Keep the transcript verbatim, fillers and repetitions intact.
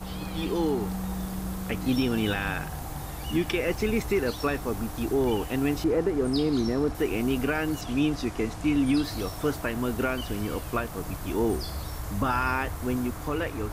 B T O. I kidding only lah. You can actually still apply for B T O, and when she added your name, you never take any grants, means you can still use your first timer grants when you apply for B T O. But when you collect your